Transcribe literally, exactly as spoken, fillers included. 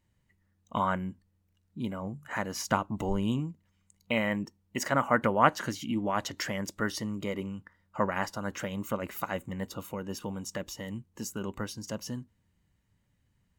on, you know, how to stop bullying. And it's kind of hard to watch because you watch a trans person getting harassed on a train for like five minutes before this woman steps in, this little person steps in.